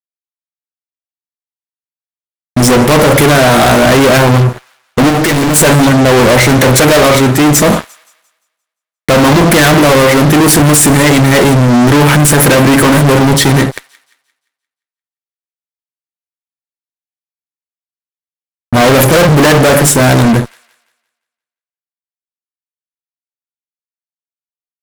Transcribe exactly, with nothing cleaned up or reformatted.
نظبطها كده على اي قهوة. ممكن مثلا لو الارجنتين، انت بتشجع الارجنتين صح؟ طب ما ممكن يا عم لو الارجنتين وصل نص نهائي نهائي نروح نسافر امريكا ونحضر الماتش هناك. ما هو في ثلاث بلاد بقى كاس العالم ده.